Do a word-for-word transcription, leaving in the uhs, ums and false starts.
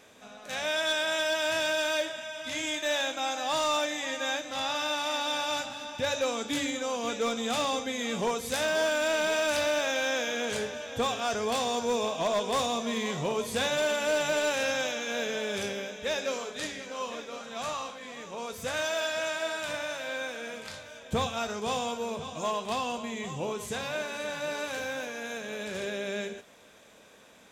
ای دین من آیین من، دل و دین و دنیا می حسین، تو ارباب و آقا می حسین، دل و دین و دنیا می حسین، تو ارباب و آقا می حسین.